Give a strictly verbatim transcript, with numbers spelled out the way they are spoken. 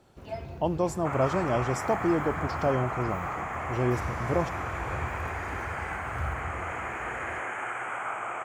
On doznał wrażenia, że stopy jego puszczają korzonki, że jest w rośnie.